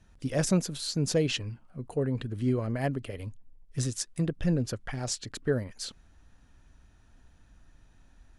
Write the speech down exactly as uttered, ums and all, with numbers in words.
The essence of sensation, according to the view I'm advocating, is its independence of past experience.